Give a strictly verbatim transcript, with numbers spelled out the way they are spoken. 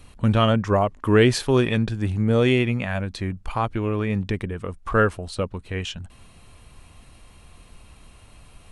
Quintana dropped gracefully into the humiliating attitude popularly indicative of prayerful supplication.